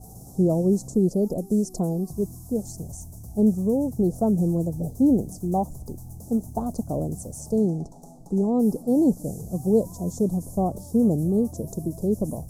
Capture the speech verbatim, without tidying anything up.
He always treated, at these times, with fierceness, and drove me from him with a vehemence lofty, emphatical, and sustained, beyond anything of which I should have thought human nature to be capable.